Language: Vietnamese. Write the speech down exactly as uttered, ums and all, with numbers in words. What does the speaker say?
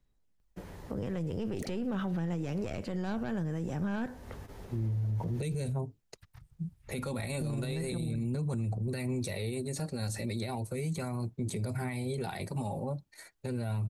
Có nghĩa là những cái vị trí mà không phải là giảng dạy trên lớp đó là người ta giảm hết. Ừ, cũng tiếc ghê không? Thì cơ bản là gần đây thì không. Nước mình cũng đang chạy chính sách là sẽ bị giảm học phí cho trường cấp hai với lại cấp một, nên là